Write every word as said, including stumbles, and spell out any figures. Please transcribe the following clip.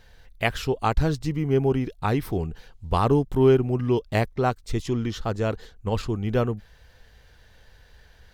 একশো আঠাশ জিবি মেমরির আইফোন বারো প্রোয়ের মূল্য এক লাখ ছেচল্লিশ হাজার নশো নিরানব্বই